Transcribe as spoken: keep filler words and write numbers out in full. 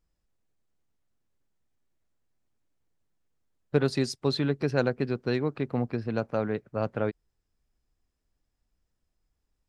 Pero sí es posible que sea la que yo te digo, que como que se la, table, la atraviesa.